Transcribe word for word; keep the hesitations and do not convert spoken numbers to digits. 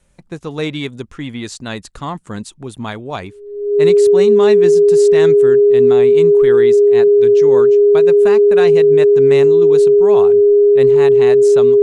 that the lady of the previous night's conference was my wife, and explained my visit to Stamford and my inquiries at the George by the fact that I had met the man Lewis abroad and had had some